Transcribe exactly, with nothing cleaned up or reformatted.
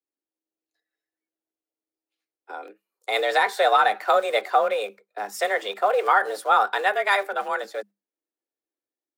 Um, and there's actually a lot of Cody to Cody uh, synergy. Cody Martin as well, another guy for the Hornets who